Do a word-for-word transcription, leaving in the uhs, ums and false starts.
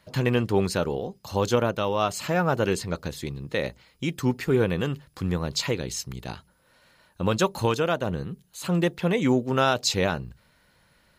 나타내는 동사로 거절하다와 사양하다를 생각할 수 있는데 이 두 표현에는 분명한 차이가 있습니다. 먼저 거절하다는 상대편의 요구나 제안,